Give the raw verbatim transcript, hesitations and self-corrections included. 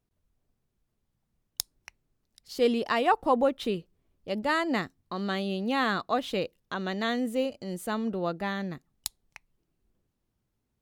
Shelly Ayokor-Botchwey yɛ Ghana ɔmannyanya a ɔhwɛ Amananze nsɛm do wɔ Ghana.